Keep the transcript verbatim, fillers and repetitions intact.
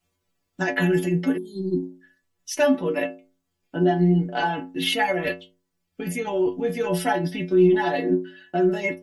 that kind of thing, put a stamp on it, and then uh, share it with your with your friends, people you know, and they